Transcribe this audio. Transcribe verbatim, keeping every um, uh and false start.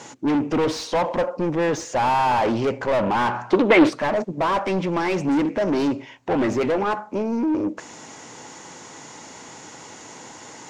entrou só para conversar e reclamar. Tudo bem, os caras batem demais nele também. Pô, mas ele é uma, um